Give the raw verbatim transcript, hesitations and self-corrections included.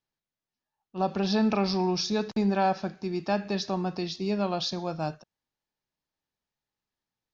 La present resolució tindrà efectivitat des del mateix dia de la seua data.